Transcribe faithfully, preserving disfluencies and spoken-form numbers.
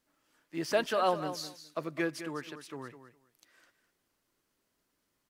The essential elements of a good stewardship story.